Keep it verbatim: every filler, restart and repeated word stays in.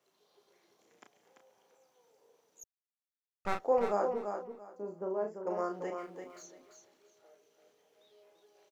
В каком году создалась команда икс